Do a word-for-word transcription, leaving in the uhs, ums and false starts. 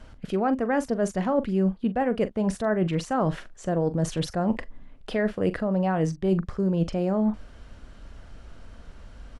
"If you want the rest of us to help you, you'd better get things started yourself," said old Mister Skunk, carefully combing out his big plumey tail.